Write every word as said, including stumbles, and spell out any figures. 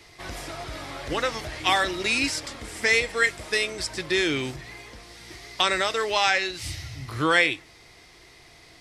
One of our least favorite things to do on an otherwise great